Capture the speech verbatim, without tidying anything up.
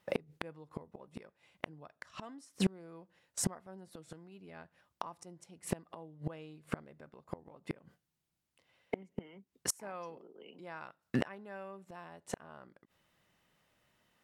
a biblical worldview. And what comes through smartphones and social media often takes them away from a biblical worldview. Mm-hmm. So, Absolutely. yeah, I know that um,